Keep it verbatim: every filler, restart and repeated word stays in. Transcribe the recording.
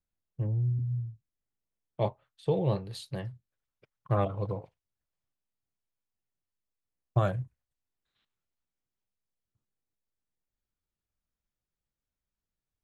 うーん。あ、そうなんですね。なるほど。はい。